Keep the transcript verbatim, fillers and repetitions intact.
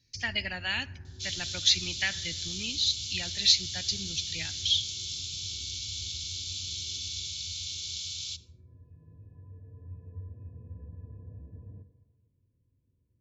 Està degradat per la proximitat de Tunis i altres ciutats industrials.